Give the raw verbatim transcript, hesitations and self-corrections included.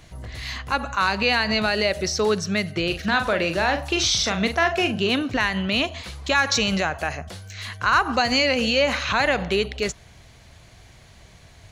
अब आगे आने वाले एपिसोड्स में देखना पड़ेगा कि शमिता के गेम प्लान में क्या चेंज आता है। आप बने रहिए हर अपडेट के